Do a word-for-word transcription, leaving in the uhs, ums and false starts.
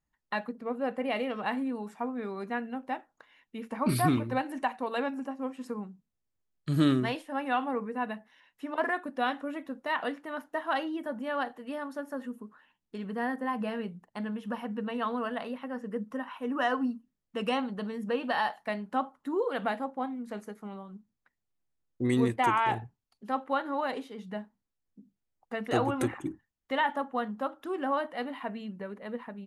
انا كنت بفضل اتريق عليه لما اهلي وصحابي بيقعدوا عندنا بتاع بيفتحوه بتاع، كنت بنزل تحت، والله بنزل تحت ومش اسيبهم. ماليش في مي عمر والبتاع ده. في مره كنت بعمل بروجكت وبتاع، قلت ما افتحه اي تضييع وقت، اديها مسلسل اشوفه. البتاع ده طلع جامد. انا مش بحب مي عمر ولا اي حاجه، بس بجد طلع حلو قوي. ده جامد، ده بالنسبه لي بقى كان توب اتنين، بقى توب واحد مسلسل في رمضان. مين التوب وان؟ وبتاع توب واحد هو ايش ايش ده. كان في طب الاول من والتوب ح... تو؟ طلع توب واحد. توب اتنين اللي هو تقابل حبيب ده، وتقابل حبيب.